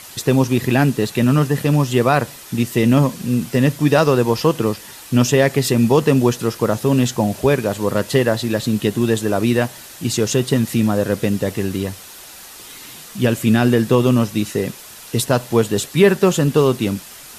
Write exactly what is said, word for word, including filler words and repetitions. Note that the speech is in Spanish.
estemos vigilantes, que no nos dejemos llevar. Dice, no, tened cuidado de vosotros, no sea que se emboten vuestros corazones con juergas, borracheras y las inquietudes de la vida y se os eche encima de repente aquel día. Y al final del todo nos dice, estad pues despiertos en todo tiempo,